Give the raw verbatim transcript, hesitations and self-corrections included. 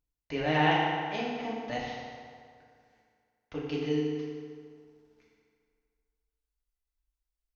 Te va a encantar. Porque te,